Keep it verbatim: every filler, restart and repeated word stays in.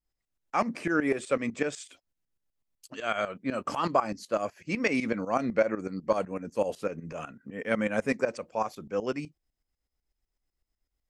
I'm curious. I mean, just uh, you know, combine stuff. He may even run better than Bud when it's all said and done. I mean, I think that's a possibility.